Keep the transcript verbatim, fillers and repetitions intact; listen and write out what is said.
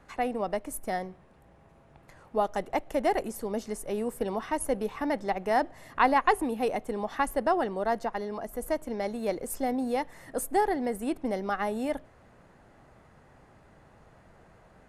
البحرين وباكستان. وقد أكد رئيس مجلس أيوف المحاسب حمد العقاب على عزم هيئة المحاسبة والمراجعة للمؤسسات المالية الإسلامية إصدار المزيد من المعايير